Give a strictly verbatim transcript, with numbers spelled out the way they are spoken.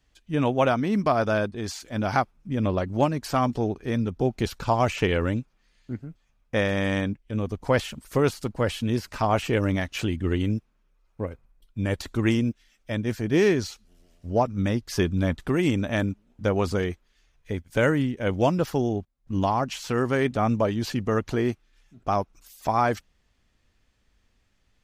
you know, what I mean by that is, and I have, you know, like one example in the book is car sharing. Mm-hmm. And, you know, the question, first the question is car sharing actually green? Right. Net green. And if it is, what makes it net green? And there was a, a very, a wonderful large survey done by U C Berkeley, about five